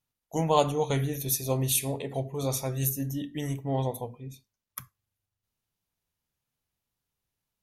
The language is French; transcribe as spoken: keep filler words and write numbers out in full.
Goom Radio révise de ses ambitions et propose un service dédié uniquement aux entreprises.